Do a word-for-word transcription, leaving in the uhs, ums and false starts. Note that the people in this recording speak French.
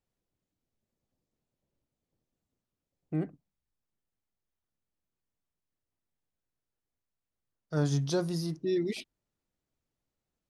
Hmm. Euh, j'ai déjà visité, oui.